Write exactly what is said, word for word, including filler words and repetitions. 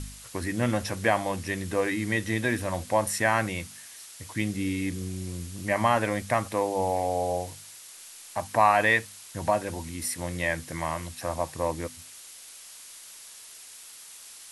così. Noi non ci abbiamo genitori, i miei genitori sono un po' anziani e quindi mh, mia madre ogni tanto appare, mio padre pochissimo, niente, ma non ce la fa proprio.